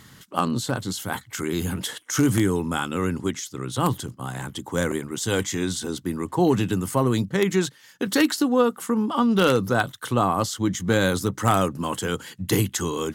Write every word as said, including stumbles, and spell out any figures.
unsatisfactory and trivial manner in which the result of my antiquarian researches has been recorded in the following pages, it takes the work from under that class which bears the proud motto, Datur